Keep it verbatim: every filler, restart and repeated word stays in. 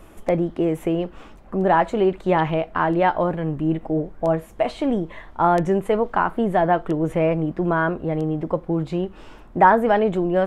तरीके से कंग्रेचुलेट किया है आलिया और रणबीर को, और स्पेशली जिनसे वो काफ़ी ज़्यादा क्लोज़ है, नीतू मैम यानी नीतू कपूर जी, डांस दीवाने जूनियर